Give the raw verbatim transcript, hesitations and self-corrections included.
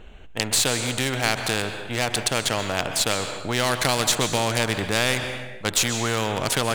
And so you do have to you have to touch on that. So we are college football heavy today, but you will, I feel like